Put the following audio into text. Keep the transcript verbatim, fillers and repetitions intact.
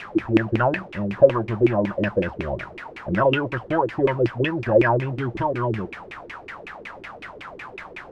Now, and Colbert will be on F S one. And that'll do it for sports here on this Wednesday. I'm Andrew Potter on the